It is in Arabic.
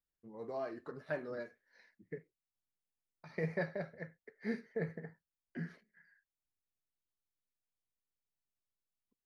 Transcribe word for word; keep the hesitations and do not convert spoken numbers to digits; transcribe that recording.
الموضوع يكون حلو يعني.